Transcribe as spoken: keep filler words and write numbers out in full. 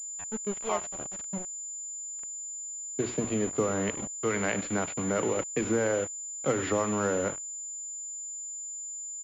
Just thinking of going, building that international network, is there a genre